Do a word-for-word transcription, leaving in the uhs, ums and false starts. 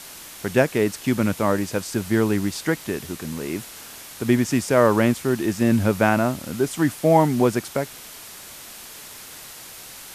For decades, Cuban authorities have severely restricted who can leave. The B B C's Sarah Rainsford is in Havana. This reform was expected.